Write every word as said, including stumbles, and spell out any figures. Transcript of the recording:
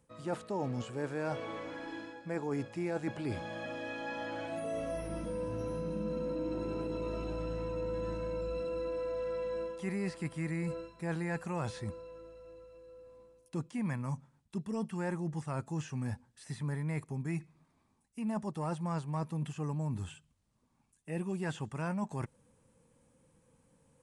Γι' αυτό όμως βέβαια με γοητεία διπλή. Κυρίες και κύριοι, καλή ακρόαση. Το κείμενο του πρώτου έργου που θα ακούσουμε στη σημερινή εκπομπή είναι από το Άσμα Ασμάτων του Σολομόντος. Έργο για σοπράνο κορ...